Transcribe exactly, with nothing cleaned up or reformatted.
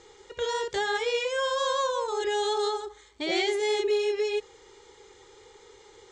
Plata y oro es de mi vida.